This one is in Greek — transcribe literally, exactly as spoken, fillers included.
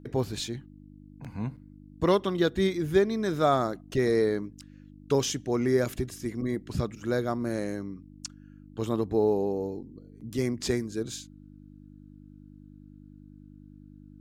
υπόθεση. Mm-hmm. Πρώτον, γιατί δεν είναι δα και τόσοι πολλοί αυτή τη στιγμή που θα τους λέγαμε, πώς να το πω, game changers.